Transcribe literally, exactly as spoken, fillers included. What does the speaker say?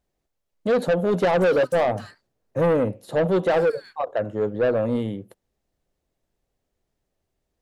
因为重复加热的话，哎，重复加热的话，感觉比较容易